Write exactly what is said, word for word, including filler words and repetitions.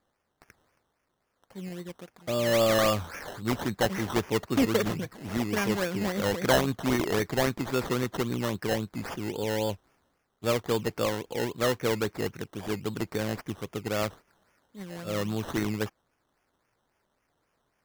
Uh, myslím taký, že fotku z ľudí, živú fotku. Uh, krajinky, uh, krajinky so slnečom inom, krajinky sú o veľké obete, o veľké obete, pretože dobrý krajinský fotograf uh, musí investovať